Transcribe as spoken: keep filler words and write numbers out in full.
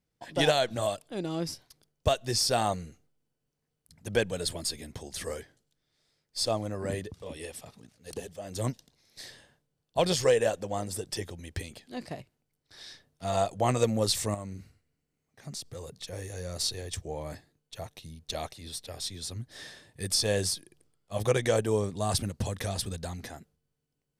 You'd hope not. Who knows? But this, um, the bedwetters once again pulled through. So I'm going to read. Oh yeah, fuck, we need the headphones on. I'll just read out the ones that tickled me pink. Okay. Uh, one of them was from, I can't spell it, J A R C H Y, Jarky, Jarky or Jarcy or something. It says, I've got to go do a last minute podcast with a dumb cunt.